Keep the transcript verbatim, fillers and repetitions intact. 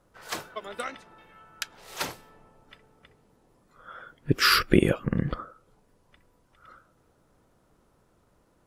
Kommandant! Mit Speeren.